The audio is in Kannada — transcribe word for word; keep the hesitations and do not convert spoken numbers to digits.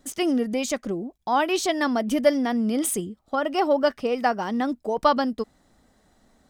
ಕಾಸ್ಟಿಂಗ್ ನಿರ್ದೇಶಕ್ರು ಆಡಿಷನ್ನ ಮಧ್ಯದಲ್ ನನ್ ನಿಲ್ಸಿ ಹೊರ್ಗೆ ಹೋಗಕ್ ಹೇಳ್ದಾಗ ನಂಗ್ ಕೋಪ ಬಂತು.